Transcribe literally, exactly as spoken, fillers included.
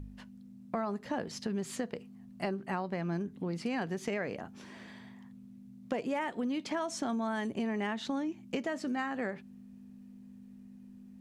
or on the coast of Mississippi and Alabama and Louisiana, this area. But yet, when you tell someone internationally, it doesn't matter